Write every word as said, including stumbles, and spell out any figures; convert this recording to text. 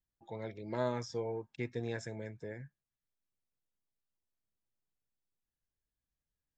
con alguien más o qué tenías en mente?